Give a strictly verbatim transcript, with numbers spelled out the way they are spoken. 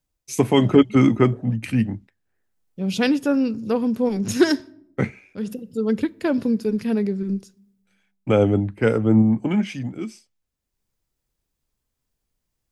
Was davon könnte, könnten die kriegen? Ja, wahrscheinlich dann doch ein Punkt. Aber ich dachte, man kriegt keinen Punkt, wenn keiner gewinnt. Nein, wenn, ke- wenn unentschieden ist,